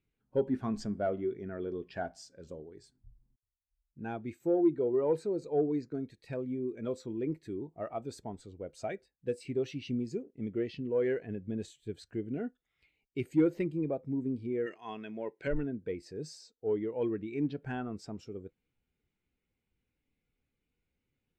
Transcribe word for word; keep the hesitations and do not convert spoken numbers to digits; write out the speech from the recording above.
Hope you found some value in our little chats as always. Now, before we go, we're also, as always, going to tell you and also link to our other sponsor's website. That's Hiroshi Shimizu, immigration lawyer and administrative scrivener. If you're thinking about moving here on a more permanent basis, or you're already in Japan on some sort of a